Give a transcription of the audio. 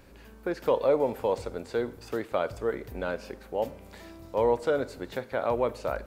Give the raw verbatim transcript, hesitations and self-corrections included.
please call oh one four seven two, three five three, nine six one or alternatively check out our website